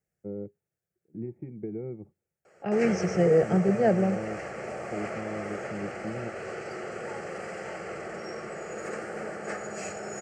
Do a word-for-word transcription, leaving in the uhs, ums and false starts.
heu, laisser une belle œuvre, Ah oui, ça c'est heu, ça indéniable, hein. va ça va pas ça va finir